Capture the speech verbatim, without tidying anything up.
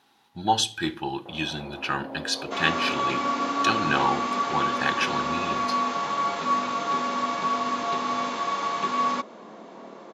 Most people using the term exponentially don't know what it actually means.